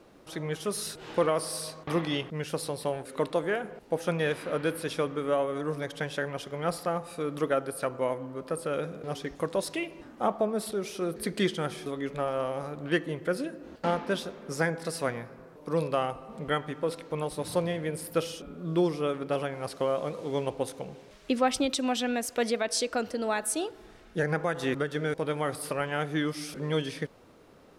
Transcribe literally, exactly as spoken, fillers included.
Mistrzostw po raz drugi mistrzostwa są w Kortowie. Poprzednie edycje się odbywały w różnych częściach naszego miasta. Druga edycja była w bibliotece naszej kortowskiej, a pomysł już cykliczny już na dwie imprezy, a też zainteresowanie. Runda Grand Prix Polski Północno-Wschodniej, więc też duże wydarzenie na skalę ogólnopolską. I właśnie czy możemy spodziewać się kontynuacji? Jak najbardziej. Będziemy podejmować starania już w dniu dzisiejszym.